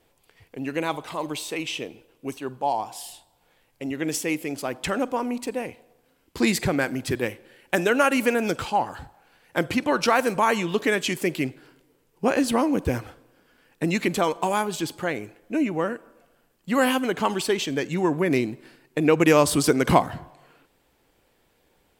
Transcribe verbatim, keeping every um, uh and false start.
and you're going to have a conversation with your boss, and you're going to say things like, turn up on me today. Please come at me today. And they're not even in the car. And people are driving by you looking at you thinking, what is wrong with them? And you can tell them, oh, I was just praying. No, you weren't. You were having a conversation that you were winning and nobody else was in the car.